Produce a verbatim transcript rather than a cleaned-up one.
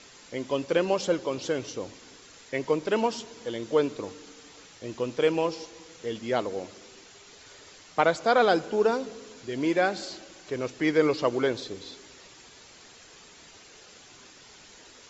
encontremos el consenso, encontremos el encuentro, encontremos el diálogo, para estar a la altura de miras que nos piden los abulenses.